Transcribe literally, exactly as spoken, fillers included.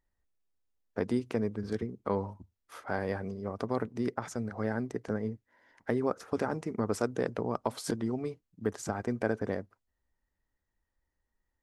فدي كانت بالنسبة لي اه فيعني يعتبر دي أحسن هواية عندي، إن أنا إيه أي وقت فاضي عندي ما بصدق اللي هو أفصل يومي بساعتين تلاتة لعب.